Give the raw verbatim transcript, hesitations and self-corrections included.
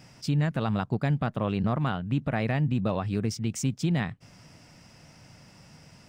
Cina telah melakukan patroli normal di perairan di bawah yurisdiksi Cina.